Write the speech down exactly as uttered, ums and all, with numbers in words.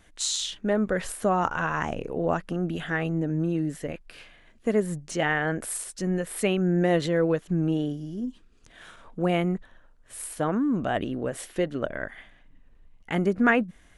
Member thought I, walking behind the music that has danced in the same measure with me, when somebody was fiddler, and it might